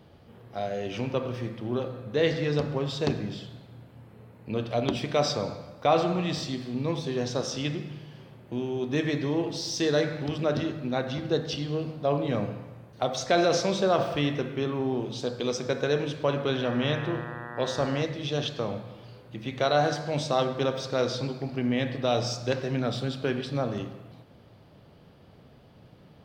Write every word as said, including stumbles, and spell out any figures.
é, junto à prefeitura dez dias após o serviço. A notificação. Caso o município não seja ressarcido, o devedor será incluso na, na dívida ativa da União. A fiscalização será feita pelo, pela Secretaria Municipal de Planejamento, Orçamento e Gestão e ficará responsável pela fiscalização do cumprimento das determinações previstas na lei.